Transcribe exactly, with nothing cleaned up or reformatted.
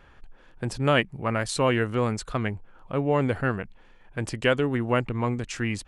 And tonight, when I saw your villains coming, I warned the hermit, and together we went among the trees